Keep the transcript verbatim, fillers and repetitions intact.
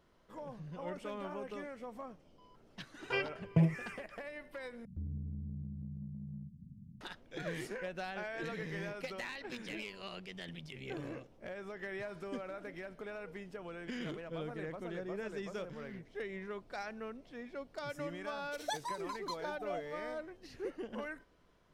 Ahorita me foto. Aquí en el sofá. ¡Ey, pendejo! ¿Qué tal? Es lo que querías tú. ¿Qué tal, pinche viejo? ¿Qué tal, pinche viejo? Eso querías tú, ¿verdad? Te querías culiar al pinche abuelo. Mira, mira, pásale, pásale, pásale, pásale, se hizo, por aquí. Se hizo canon, se hizo canon, sí, mira, Mark. Es canónico esto, eh.